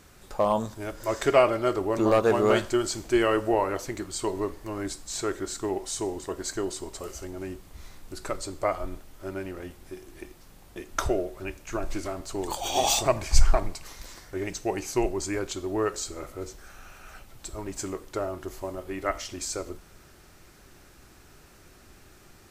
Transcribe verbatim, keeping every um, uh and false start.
palm. Yeah, I could add another one. My, my mate doing some D I Y. I think it was sort of a, one of these circular saws, like a skill saw type thing, and he was cut some batten, and anyway, it, it, it caught and it dragged his hand towards oh. He slammed his hand against what he thought was the edge of the work surface, only to look down to find out that he'd actually severed